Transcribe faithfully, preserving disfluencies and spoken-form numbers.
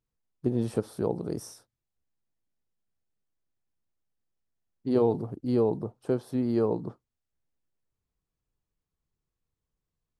Birinci şaşısı oldu reis. İyi oldu, iyi oldu. Çöp suyu iyi oldu.